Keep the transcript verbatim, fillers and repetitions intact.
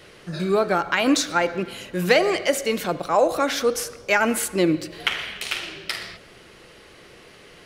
Bürger einschreiten, wenn es den Verbraucherschutz ernst nimmt.